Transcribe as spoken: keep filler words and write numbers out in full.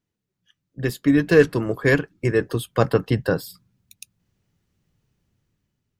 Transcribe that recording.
Despídete de tu mujer y de tus patatitas.